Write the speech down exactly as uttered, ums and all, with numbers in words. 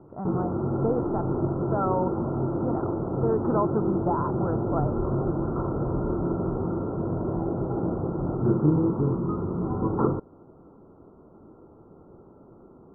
and like they accept it. So, you know, there could also be that where it's like